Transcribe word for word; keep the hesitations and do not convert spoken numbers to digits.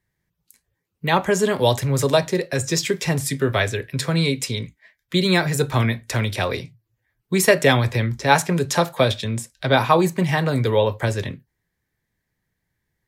Now President Walton was elected as District ten Supervisor in twenty eighteen, beating out his opponent, Tony Kelly. We sat down with him to ask him the tough questions about how he's been handling the role of president.